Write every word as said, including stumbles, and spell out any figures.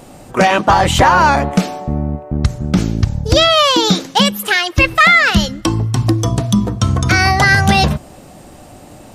Grandpa Shark! Yay! It's time for fun!